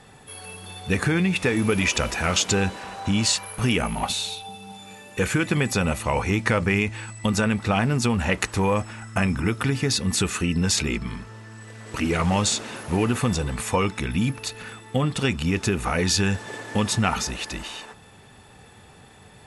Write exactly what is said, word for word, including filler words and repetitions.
Der König, der über die Stadt herrschte, hieß Priamos. Er führte mit seiner Frau Hekabe und seinem kleinen Sohn Hektor ein glückliches und zufriedenes Leben. Priamos wurde von seinem Volk geliebt und regierte weise und nachsichtig.